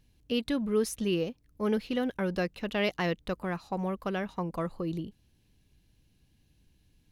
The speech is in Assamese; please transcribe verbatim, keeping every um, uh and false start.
এইটো ব্ৰুচ লীয়ে অনুশীলন আৰু দক্ষতাৰে আয়ত্ত কৰা সমৰ কলাৰ সংকৰ শৈলী।